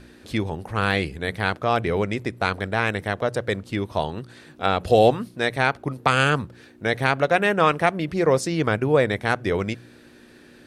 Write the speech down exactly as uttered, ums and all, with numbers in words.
คิวของใครนะครับก็เดี๋ยววันนี้ติดตามกันได้นะครับก็จะเป็นคิวของเอ่อผมนะครับคุณปาล์มนะครับแล้วก็แน่นอนครับมีพี่โรซี่มาด้วยนะครับเดี๋ยววันนี้